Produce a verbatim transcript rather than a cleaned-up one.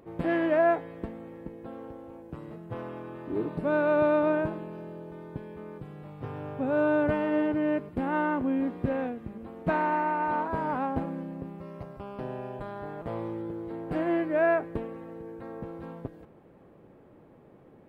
Yeah. We'll burn, but anytime we turn back, yeah.